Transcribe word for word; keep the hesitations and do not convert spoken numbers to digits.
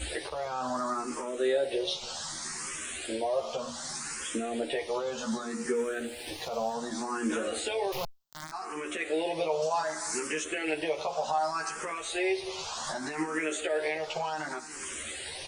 The crayon went around all the edges and marked them. So now I'm going to take a razor blade, go in, and cut all these lines out. The silver out. I'm going to take a little bit of white, and I'm just going to do a couple highlights across these, and then we're going to start intertwining them.